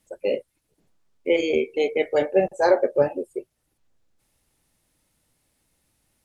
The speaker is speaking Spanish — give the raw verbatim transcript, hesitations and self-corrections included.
que, que, que, que pueden pensar o que pueden decir.